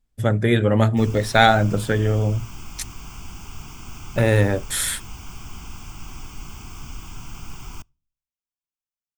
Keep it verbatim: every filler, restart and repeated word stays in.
infantil, bromas muy pesadas, entonces yo, eh,